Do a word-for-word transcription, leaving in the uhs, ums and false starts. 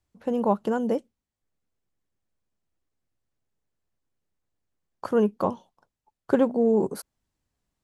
편인 것 같긴 한데. 그러니까. 그리고